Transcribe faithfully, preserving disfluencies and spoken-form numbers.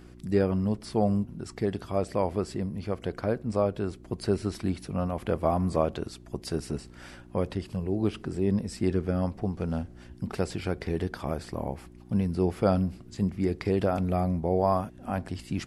deren Nutzung des Kältekreislaufes eben nicht auf der kalten Seite des Prozesses liegt, sondern auf der warmen Seite des Prozesses. Aber technologisch gesehen ist jede Wärmepumpe eine, ein klassischer Kältekreislauf. Und insofern sind wir Kälteanlagenbauer eigentlich die